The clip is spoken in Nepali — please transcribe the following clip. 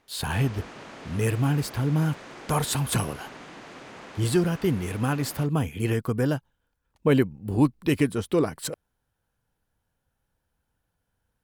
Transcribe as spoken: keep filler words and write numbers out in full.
सायद निर्माणस्थलमा तर्साउँछ होला। हिजो राति निर्माणस्थलमा हिँडिरहेको बेला मैले भूत देखेजस्तो लाग्छ।